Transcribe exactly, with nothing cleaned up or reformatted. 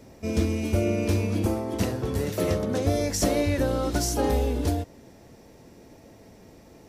And if it makes it all the same.